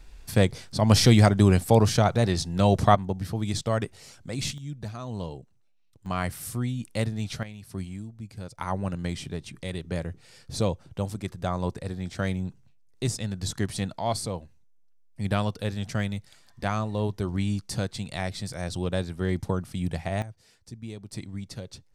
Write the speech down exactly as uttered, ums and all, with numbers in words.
effect. So I'm gonna show you how to do it in Photoshop. That is no problem. But before we get started, make sure you download my free editing training for you, because I want to make sure that you edit better. So don't forget to download the editing training. It's in the description. Also, you download the editing training, download the retouching actions as well. That is very important for you to have, to be able to retouch